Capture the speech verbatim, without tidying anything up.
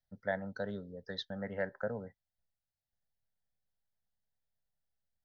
Planning करी हुई है, तो इसमें मेरी हेल्प करोगे?